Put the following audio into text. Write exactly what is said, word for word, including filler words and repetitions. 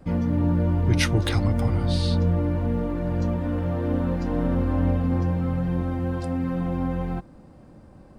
which will come upon us.